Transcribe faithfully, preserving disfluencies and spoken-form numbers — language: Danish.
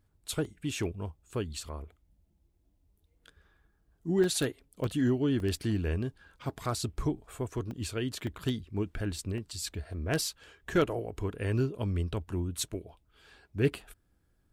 Tre visioner for Israel. U S A og de øvrige vestlige lande har presset på for at få den israelske krig mod palæstinensiske Hamas kørt over på et andet og mindre blodigt spor. Væk